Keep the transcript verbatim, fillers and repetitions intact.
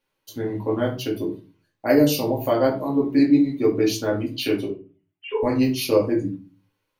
نمی‌کنند چطور؟ اگر شما فقط آن را ببینید یا بشنوید چطور؟ شما یک شاهدید.